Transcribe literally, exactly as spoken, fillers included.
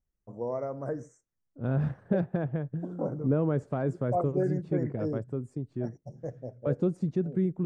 Agora, mas quando Não, mas faz, faz todo fazer sentido, cara. entender. Faz todo sentido. Faz todo sentido, porque,